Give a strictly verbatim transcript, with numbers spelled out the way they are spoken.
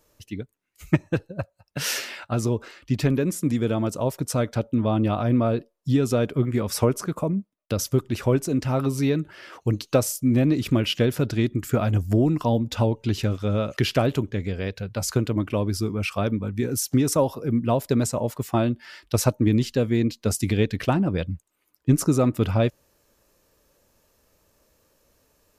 Richtige. Also die Tendenzen, die wir damals aufgezeigt hatten, waren ja einmal, ihr seid irgendwie aufs Holz gekommen, das wirklich Holzinventare sehen, und das nenne ich mal stellvertretend für eine wohnraumtauglichere Gestaltung der Geräte. Das könnte man, glaube ich, so überschreiben, weil wir es, mir ist auch im Lauf der Messe aufgefallen, das hatten wir nicht erwähnt, dass die Geräte kleiner werden. Insgesamt wird Hive